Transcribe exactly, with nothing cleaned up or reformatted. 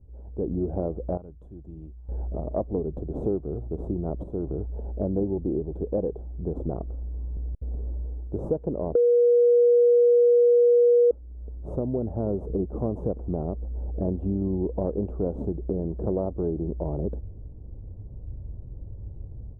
that you have added to the, uh, uploaded to the server, the C MAP server, and they will be able to edit this map. The second option, someone has a concept map and you are interested in collaborating on it.